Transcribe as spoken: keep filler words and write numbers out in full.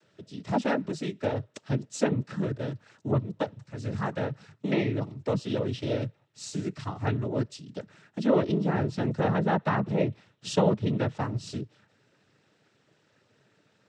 它虽然不是一个很正课的文本，可是它的内容都是有一些思考和逻辑的，而且我印象很深刻，它是要搭配收听的方式。